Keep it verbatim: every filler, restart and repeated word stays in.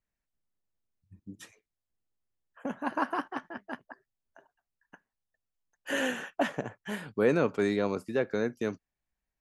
Sí. Bueno, pues digamos que ya con el tiempo